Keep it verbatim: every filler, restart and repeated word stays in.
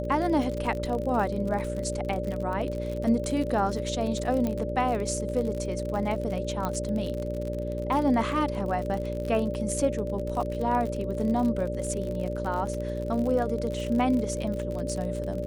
Eleanor had kept her word in reference to Edna Wright, and the two girls exchanged only the barest civilities whenever they chanced to meet. Eleanor had, however, gained considerable popularity with a number of the senior class and wielded a tremendous influence over them.